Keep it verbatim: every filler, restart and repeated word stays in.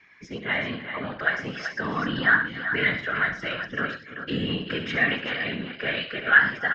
Sí, hay como toda esa historia de nuestros ancestros y qué chévere que, que, que todas estas